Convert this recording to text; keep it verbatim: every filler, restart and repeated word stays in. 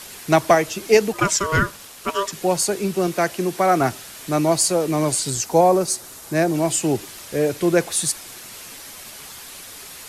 na parte educacional que a gente possa implantar aqui no Paraná, na nossa, nas nossas escolas, né, no nosso é, todo ecossistema.